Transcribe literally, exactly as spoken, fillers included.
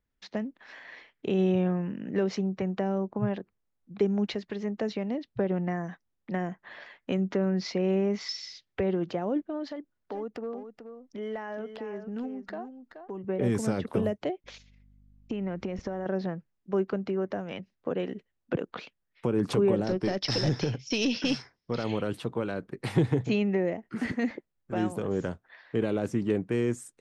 gustan. Em, los he intentado comer de muchas presentaciones, pero nada, nada. Entonces, pero ya volvemos al otro lado que es nunca volver a comer Exacto. chocolate. Sí, no, tienes toda la razón. Voy contigo también por el brócoli, Por el cubierto de cada chocolate. chocolate. Sí, Por amor al chocolate. sin duda. Listo, Vamos. mira. Mira, la siguiente es